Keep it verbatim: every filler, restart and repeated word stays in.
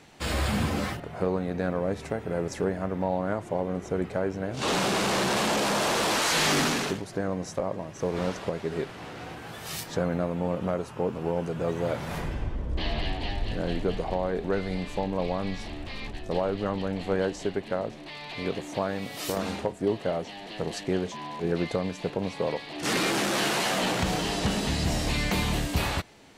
hurling you down a racetrack at over three hundred mile an hour, five hundred thirty k's an hour. People stand on the start line, thought an earthquake had hit. Show me another motorsport in the world that does that. You know, you've got the high revving Formula Ones, the low grumbling V eight supercars. You've got the flame throwing top fuel cars that'll scare the shit out of you every time you step on the throttle.